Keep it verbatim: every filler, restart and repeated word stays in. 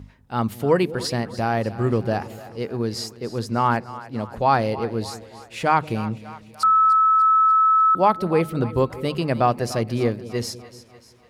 Um, forty percent died a brutal death. It was it was not, you know, quiet. It was shocking. Walked away from the book thinking about this idea of this